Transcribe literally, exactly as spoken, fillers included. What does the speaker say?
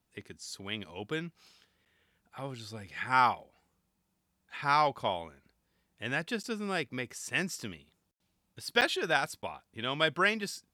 it could swing open. I was just like, how? How, Colin? And that just doesn't like make sense to me. Especially that spot. You know, my brain just